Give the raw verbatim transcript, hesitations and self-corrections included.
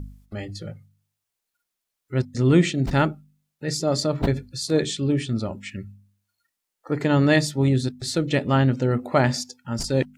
made to it. Resolution tab. This starts off with a Search Solutions option. Clicking on this will use the subject line of the request and search